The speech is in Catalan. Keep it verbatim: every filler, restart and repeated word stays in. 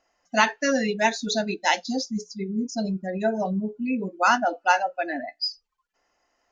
Es tracta de diversos habitatges distribuïts a l'interior del nucli urbà del Pla del Penedès.